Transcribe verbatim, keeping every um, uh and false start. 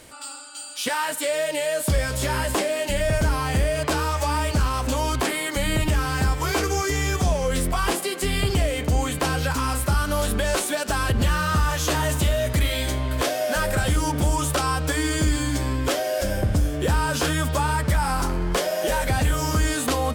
Счастье не свет, счастье не рай, это война внутри меня. Я вырву его из пасти теней, пусть даже останусь без света дня. Счастье крик на краю пустоты. Я жив пока, я горю изнутри.